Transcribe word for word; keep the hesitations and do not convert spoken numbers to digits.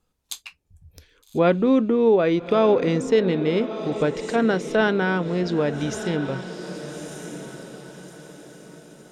Wadudu waitwao ensenene hupatikana sana mwezi wa Disemba.